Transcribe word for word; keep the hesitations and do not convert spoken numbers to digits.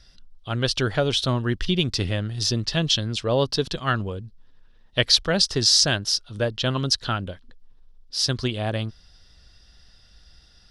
On Mister Heatherstone repeating to him his intentions relative to Arnwood, expressed his sense of that gentleman's conduct, simply adding,